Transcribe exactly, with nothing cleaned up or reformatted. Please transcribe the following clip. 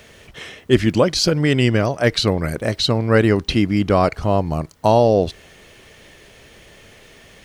If you'd like to send me an email, x zone at x zone radio t v dot com on all